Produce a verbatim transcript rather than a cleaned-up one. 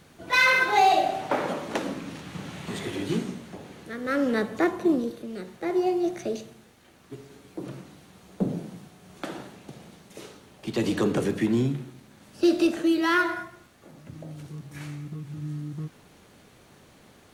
Qu'est-ce que tu dis? Maman ne m'a pas puni, tu n'as pas bien écrit. Qui t'a dit qu'on t'avait puni? C'est écrit là.